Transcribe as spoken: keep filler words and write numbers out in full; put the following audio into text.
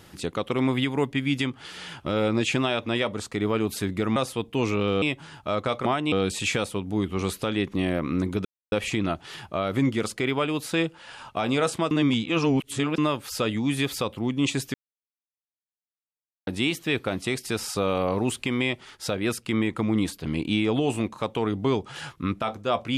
которые мы в Европе видим, начиная от ноябрьской революции в Германии, вот тоже, как в Германии, сейчас вот будет уже столетняя годовщина Венгерской революции, они рассмотрены и живут в союзе, в сотрудничестве, действия в контексте с русскими советскими коммунистами. И лозунг, который был тогда принят